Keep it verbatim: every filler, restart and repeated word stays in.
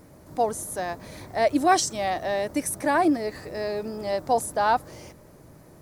w Polsce. I właśnie tych skrajnych postaw